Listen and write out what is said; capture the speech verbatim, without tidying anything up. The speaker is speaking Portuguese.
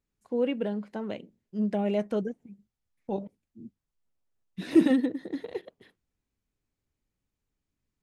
escuro e branco também. Então ele é todo assim. Fofo.